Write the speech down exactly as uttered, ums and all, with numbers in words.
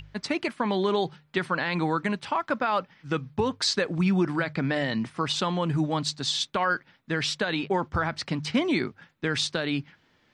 Now, take it from a little different angle. We're going to talk about the books that we would recommend for someone who wants to start their study or perhaps continue their study.